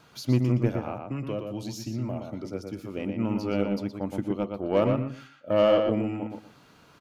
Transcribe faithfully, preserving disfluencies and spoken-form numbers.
beraten, dort wo sie Sinn machen. Das heißt, wir verwenden unsere, unsere Konfiguratoren, äh, um